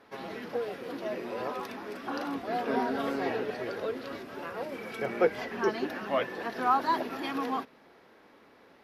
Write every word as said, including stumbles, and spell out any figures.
Honey, after all that, the camera won't...